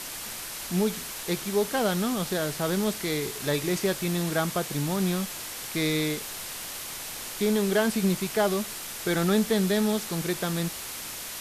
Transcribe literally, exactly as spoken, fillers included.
muy equivocada, ¿no? O sea, sabemos que la iglesia tiene un gran patrimonio, que tiene un gran significado, pero no entendemos concretamente